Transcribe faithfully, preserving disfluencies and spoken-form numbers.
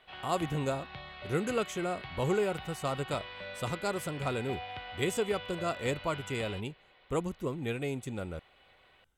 ఆ విధంగా రెండు లక్షల బహుళార్థ సాధక సహకార సంఘాలను దేశవ్యాప్తంగా ఏర్పాటు చేయాలని ప్రభుత్వం నిర్ణయించిందన్నారు.